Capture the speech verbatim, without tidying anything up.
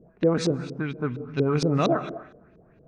There was a, there's the, there was another